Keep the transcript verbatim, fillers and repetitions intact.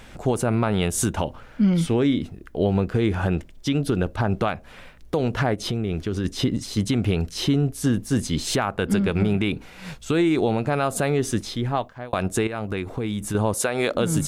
扩散蔓延势头，嗯，所以我们可以很精准的判断，动态清零就是习近平亲自自己下的这个命令。所以我们看到三月十七号开完这样的会议之后，三月二十